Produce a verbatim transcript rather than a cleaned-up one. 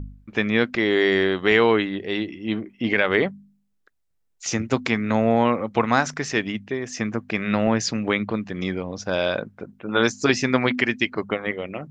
contenido que veo y, e- y, y grabé, siento que no, por más que se edite, siento que no es un buen contenido. O sea, t- tal vez estoy siendo muy crítico conmigo, ¿no?